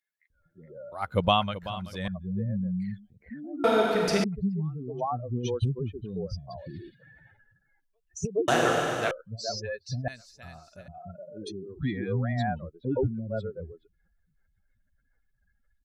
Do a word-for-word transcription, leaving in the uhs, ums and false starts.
Barack Obama comes in and uh, continues a lot of George Bush's foreign policy. Letter that was sent to Iran, or this open letter that was